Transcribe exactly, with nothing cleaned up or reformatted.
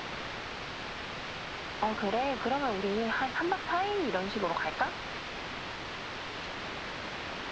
어, 그래. 그러면 우리 한 삼 박 사 일 이런 식으로 갈까?